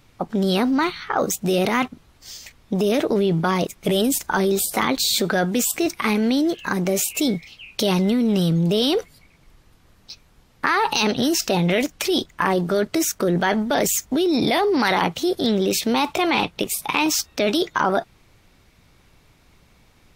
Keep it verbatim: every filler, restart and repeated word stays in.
up near my house. There are there we buy grains, oil, salt, sugar, biscuits, and many other things. Can you name them? I am in standard three. I go to school by bus. We love Marathi, English, mathematics, and study our